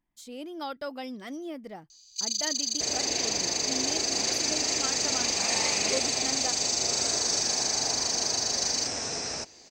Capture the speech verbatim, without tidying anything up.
Sharing ಆಟೋಗಳ್ ನನ್ ಎದ್ರ ಅಡ್ಡಾದಿಡ್ಡಿ cut ಹೊಡ್ದು ಇನ್ನೇನ್ ಆಕ್ಸಿಡೆಂಟ್ ಮಾಡ್ತಾವ ಅಂತ ಭಯ ಆಗಿತ್ ನಂಗ.